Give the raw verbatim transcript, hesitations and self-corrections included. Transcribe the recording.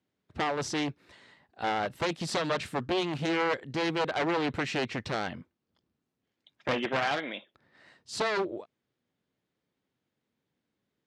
policy. Uh, thank you so much for being here, David. I really appreciate your time. Thank you for having me. So